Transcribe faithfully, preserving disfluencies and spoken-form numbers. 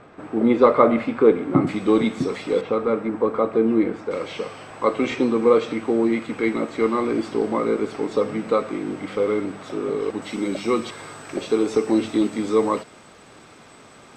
cu miza calificării. Ne-am fi dorit să fie așa, dar din păcate nu este așa. Atunci când îmbraci tricoul echipei naționale, este o mare responsabilitate, indiferent cu cine joci, deci trebuie să conștientizăm